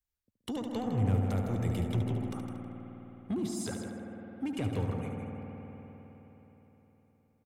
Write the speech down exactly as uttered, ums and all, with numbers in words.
Tuo torni näyttää kuitenkin tutulta. Missä? Mikä torni?